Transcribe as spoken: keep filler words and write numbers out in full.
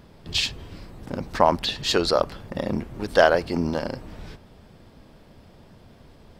uh, prompt shows up, and with that I can uh,